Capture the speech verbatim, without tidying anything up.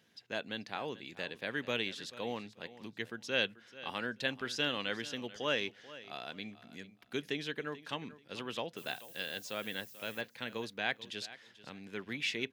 to that mentality that if everybody is just going, like Luke Gifford said, one hundred ten percent on every single play, uh, I mean, you know, good things are going to come as a result of that. And so, I mean, I th- that kind of goes back to just um, the reshaping